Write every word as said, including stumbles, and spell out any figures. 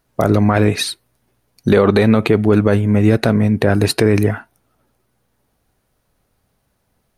Palomares, le ordeno que vuelva inmediatamente a la Estrella.